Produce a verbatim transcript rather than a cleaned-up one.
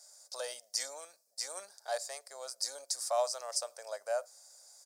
play Dune, Dune, I think it was Dune two thousand or something like that.